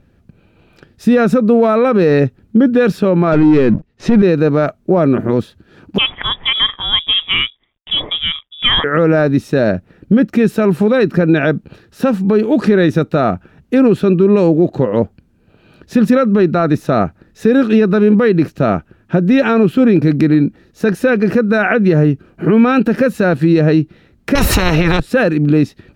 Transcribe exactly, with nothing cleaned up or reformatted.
siyaasaddu waa labe mid reer Soomaaliyeed sideedaba waa nuxus colaadisa midkii salfudaydka nacab saf bay u kiraysataa inuu sanduulo ugu kaco silsilad bay daadisaa sariiq iyo dabin bay dhigtaa haddii aanu surinka gelin sagsaaga ka daacad yahay xumaanta ka saafi yahay ka saahido saar iblis